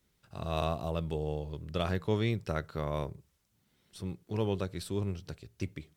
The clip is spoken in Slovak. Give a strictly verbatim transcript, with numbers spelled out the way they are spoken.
alebo Drahekovi, tak som urobil taký súhrn, že také tipy.